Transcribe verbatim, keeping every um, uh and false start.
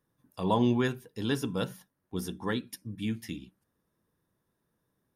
Along with Elizabeth was a great beauty.